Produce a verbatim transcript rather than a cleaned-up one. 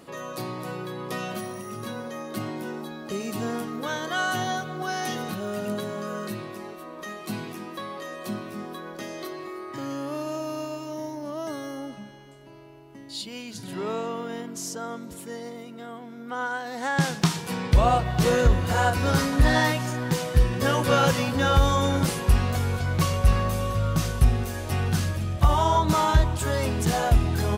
Even when I'm with her, ooh, she's drawing something on my hand. What will happen next? Nobody knows. All my dreams have